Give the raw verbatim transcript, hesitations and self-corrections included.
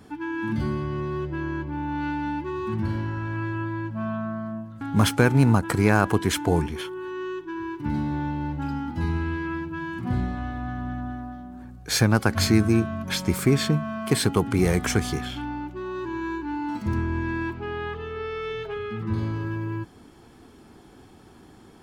Μας παίρνει μακριά από τις πόλεις. Σε ένα ταξίδι στη φύση και σε τοπία εξοχής.